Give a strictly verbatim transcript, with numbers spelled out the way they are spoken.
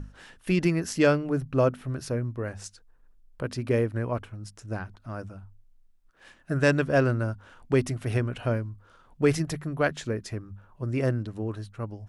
feeding its young with blood from its own breast, but he gave no utterance to that either. And then of Eleanor, waiting for him at home, waiting to congratulate him on the end of all his trouble.